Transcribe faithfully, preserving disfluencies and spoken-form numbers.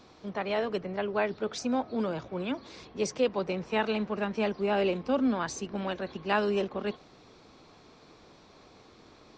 voluntariado que tendrá lugar el próximo uno de junio, y es que potenciar la importancia del cuidado del entorno, así como el reciclado y el correcto